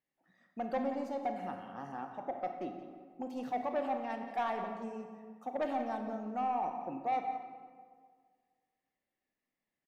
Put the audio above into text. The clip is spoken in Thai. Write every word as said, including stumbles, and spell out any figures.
มันก็ไม่ได้ใช่ปัญหาฮะเพราะปกติบางทีเขาก็ไปทำงานไกลบางทีเขาก็ไปทำงานเมืองนอกผมก็